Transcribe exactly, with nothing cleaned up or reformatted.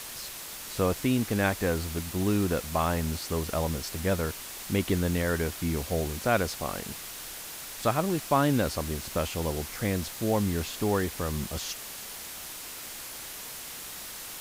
So Athene can act as the glue that binds those elements together, making the narrative feel whole and satisfying. So how do we find that something special that will transform your story from a